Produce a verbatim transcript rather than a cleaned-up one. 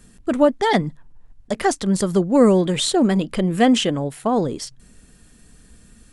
But what then? The customs of the world are so many conventional follies.